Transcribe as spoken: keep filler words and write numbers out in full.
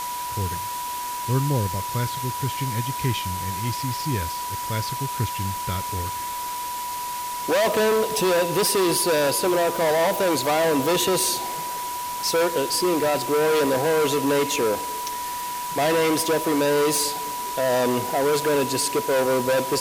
recording. Learn more about Classical Christian Education and A C C S at classical christian dot org. Welcome to, this is a seminar called All Things Vile and Vicious, Seeing God's Glory and the Horrors of Nature. My name's Jeffrey Mays. Um, I was going to just skip over, but this